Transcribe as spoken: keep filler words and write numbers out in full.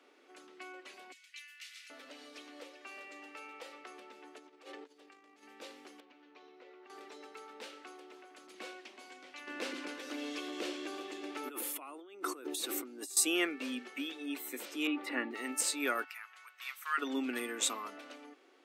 So from the C M B B E fifty-eight ten N C R camera with the infrared illuminators on.